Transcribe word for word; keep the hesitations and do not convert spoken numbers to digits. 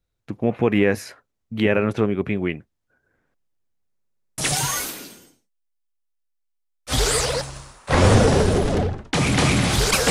¿Tú cómo podrías guiar a nuestro amigo pingüino?